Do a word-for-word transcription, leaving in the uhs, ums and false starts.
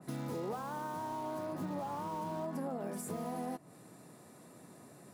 Wild, wild horses.